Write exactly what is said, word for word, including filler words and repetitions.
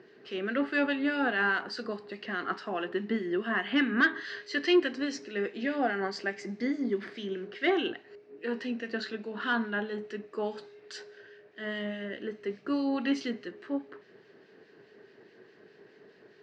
Okej, men då får jag väl göra så gott jag kan att ha lite bio här hemma. Så jag tänkte att vi skulle göra någon slags biofilmkväll. Jag tänkte att jag skulle gå och handla lite gott. Eh, lite godis, lite pop.